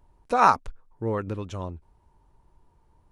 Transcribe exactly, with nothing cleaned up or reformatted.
"Stop!" roared Little John.